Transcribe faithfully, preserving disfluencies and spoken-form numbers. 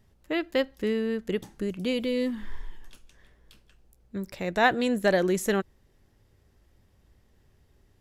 Okay, that means that at least I don't